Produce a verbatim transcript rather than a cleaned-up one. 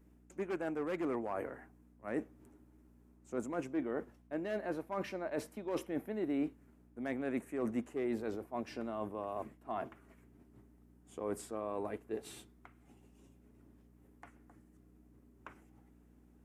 bigger than the regular wire, right? So it's much bigger. And then as a function, as t goes to infinity, the magnetic field decays as a function of uh, time. So it's uh, like this.